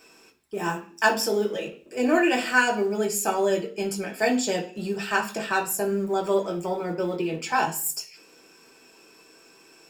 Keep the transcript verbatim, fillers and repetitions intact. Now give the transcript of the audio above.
Yeah, absolutely. In order to have a really solid, intimate friendship, you have to have some level of vulnerability and trust.